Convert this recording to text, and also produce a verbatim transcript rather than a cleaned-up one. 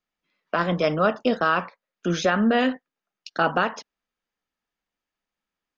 Waren der Nordirak, Duschanbe, Rabat